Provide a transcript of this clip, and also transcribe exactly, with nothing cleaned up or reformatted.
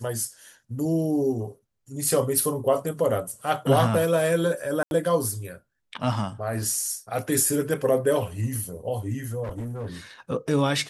mas no inicialmente foram quatro temporadas. A quarta Aham, ela, ela, ela é legalzinha, aham. mas a terceira temporada é horrível, horrível, horrível, horrível. Eu, eu acho